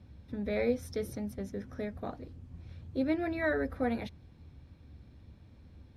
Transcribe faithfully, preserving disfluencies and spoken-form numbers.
from various distances with clear quality. Even when you are recording a